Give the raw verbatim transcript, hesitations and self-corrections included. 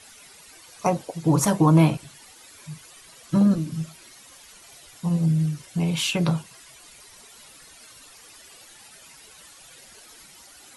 在国在国内。嗯嗯，没事的。